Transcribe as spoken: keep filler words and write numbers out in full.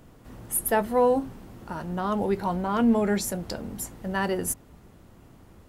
several uh, non, what we call non-motor symptoms, and that is